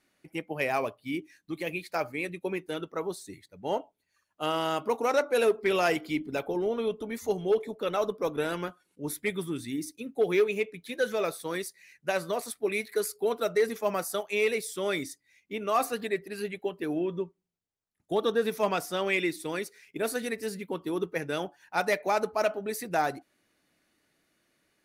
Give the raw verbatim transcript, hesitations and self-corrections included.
em tempo real aqui do que a gente está vendo e comentando para vocês, tá bom? Uh, procurada pela, pela equipe da coluna, o YouTube informou que o canal do programa, Os Pingos dos Is, incorreu em repetidas violações das nossas políticas contra a desinformação em eleições e nossas diretrizes de conteúdo contra a desinformação em eleições e nossas diretrizes de conteúdo, perdão, adequado para a publicidade.